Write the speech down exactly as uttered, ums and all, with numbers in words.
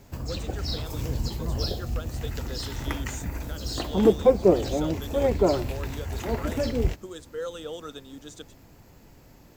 What did your family think of this? What did your friends think of this as you kind of slowly I'm a taker. I'm a taker. Who is barely older than you, just a few